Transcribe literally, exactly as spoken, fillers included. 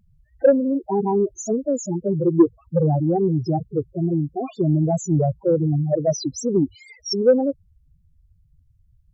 Kremlin era sampel-sampel berbeda berlarian mengejar truk pemerintah yang membawa sembako dengan harga subsidi. Sebelum